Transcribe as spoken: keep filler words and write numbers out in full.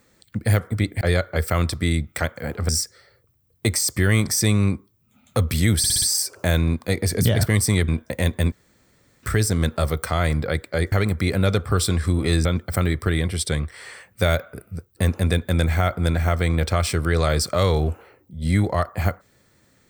have, I, I found to be kind of, I was experiencing abuse and yeah. experiencing an, an, an imprisonment of a kind. I, I, having it be another person who is, I found to be pretty interesting. That and and then and then ha, and then having Natasha realize, oh, you are. Ha,